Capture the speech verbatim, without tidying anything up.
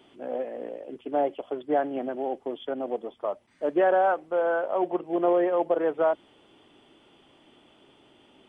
انتمایەکی حزبیان نیە، نە بۆ ئۆپۆزیسیۆن نە بۆ دەسەڵات. دیارە ئەو گردبوونەوەی ئەو بەڕێزان